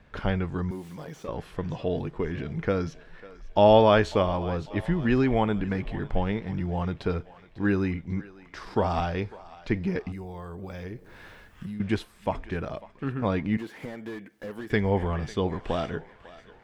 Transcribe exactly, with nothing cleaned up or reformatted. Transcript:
kind of removed myself from the whole equation, because all I saw was, if you really wanted to make your point and you wanted to really m- try to get your way, you just fucked it up. Mm-hmm. Like, you just handed everything over on a silver platter.